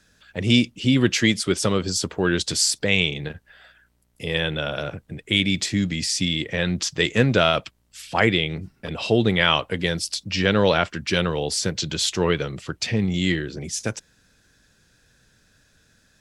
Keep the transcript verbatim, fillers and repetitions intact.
And he he retreats with some of his supporters to Spain in uh, in eighty-two B C, and they end up fighting and holding out against general after general sent to destroy them for ten years. And he sets